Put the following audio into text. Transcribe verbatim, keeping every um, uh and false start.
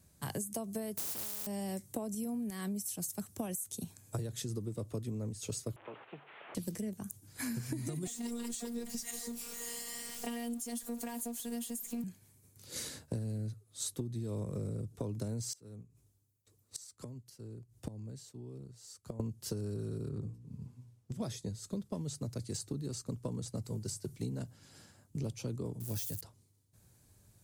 zdobyć podium na Mistrzostwach Polski. A jak się zdobywa podium na Mistrzostwach Polski? Się wygrywa. Domyśliłem się w jaki sposób. Ciężką pracą przede wszystkim. Studio Pole Dance. Skąd pomysł, skąd właśnie, skąd pomysł na takie studio, skąd pomysł na tą dyscyplinę, dlaczego właśnie to?